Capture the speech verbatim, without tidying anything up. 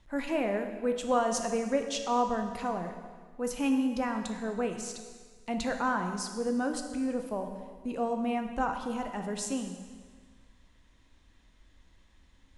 Her hair, which was of a rich auburn color, was hanging down to her waist, and her eyes were the most beautiful the old man thought he had ever seen.